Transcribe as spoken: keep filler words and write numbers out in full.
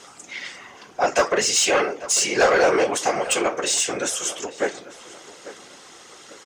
Alta precisión, sí, la verdad me gusta mucho la precisión de estos troopers.